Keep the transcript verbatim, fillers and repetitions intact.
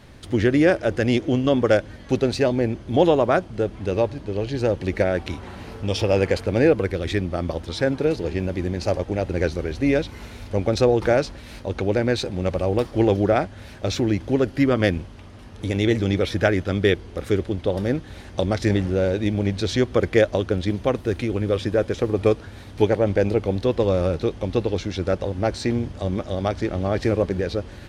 Es pujaria a tenir un nombre potencialment molt elevat de, de, de dosis a aplicar aquí. No serà d'aquesta manera perquè la gent va amb altres centres, la gent evidentment s'ha vacunat en aquests darrers dies, però en qualsevol cas el que volem és, amb una paraula, col·laborar, assolir col·lectivament i a nivell universitari també, per fer-ho puntualment, el màxim nivell d'immunització, perquè el que ens importa aquí a la universitat és sobretot poder reemprendre com tota la, com tota la societat al màxim, amb la màxima rapidesa